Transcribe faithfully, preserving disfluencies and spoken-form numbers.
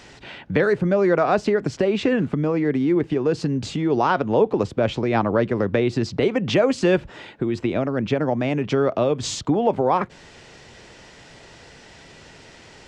Very familiar to us here at the station and familiar to you if you listen to Live and Local, especially on a regular basis. David Joseph, who is the owner and general manager of School of Rock.